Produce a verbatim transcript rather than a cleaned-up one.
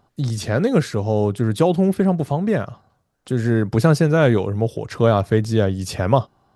以前那个时候就是交通非常不方便啊，就是不像现在有什么火车呀、飞机啊，以前嘛，